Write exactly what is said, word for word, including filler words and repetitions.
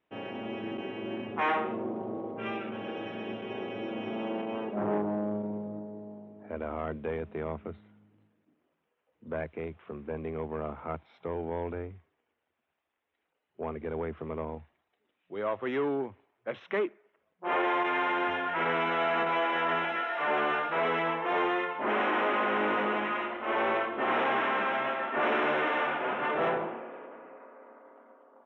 Had a hard day at the office? Backache from bending over a hot stove all day? Want to get away from it all? We offer you Escape.